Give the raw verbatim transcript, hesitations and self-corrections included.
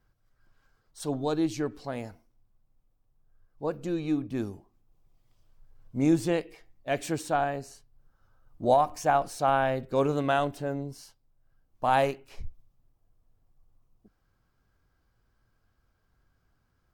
So what is your plan? What do you do? Music, exercise, walks outside, go to the mountains, bike.